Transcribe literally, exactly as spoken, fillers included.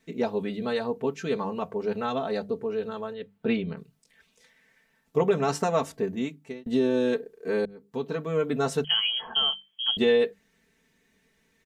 ja ho vidím a ja ho počujem a on ma požehnáva a ja to požehnávanie príjmem. Problém nastáva vtedy, keď e, potrebujeme byť na svete, kde